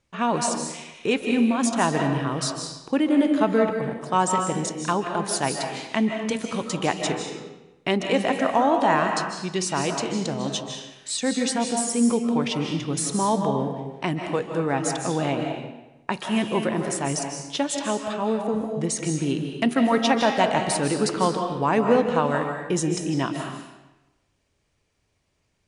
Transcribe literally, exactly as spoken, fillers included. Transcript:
House. If you must have it in the house, put it in a cupboard or a closet that is out of sight and difficult to get to. And if after all that you decide to indulge, serve yourself a single portion into a small bowl and put the rest away. I can't overemphasize just how powerful this can be. And for more, check out that episode. It was called Why Willpower Isn't Enough.